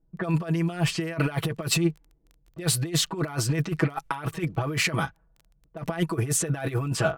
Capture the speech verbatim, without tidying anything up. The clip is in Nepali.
कम्पनीमा सेयर राखेपछि त्यस देशको राजनीतिक र आर्थिक भविष्यमा तपाईँको हिस्सेदारी हुन्छ।